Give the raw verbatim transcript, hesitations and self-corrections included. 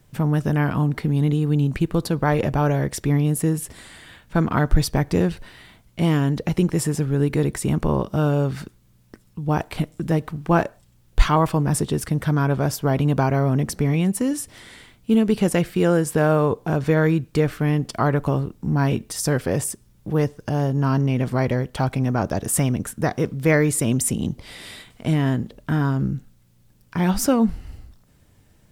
from within our own community. We need people to write about our experiences from our perspective. And I think this is a really good example of what can, like what powerful messages can come out of us writing about our own experiences, you know, because I feel as though a very different article might surface with a non-native writer talking about that same, that very same scene. And um, I also,